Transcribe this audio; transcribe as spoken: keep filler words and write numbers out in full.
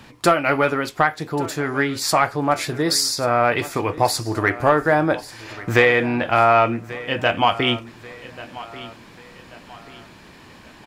Don't know whether it's practical to recycle much of this. Uh, if it were possible to reprogram it, then um, that might be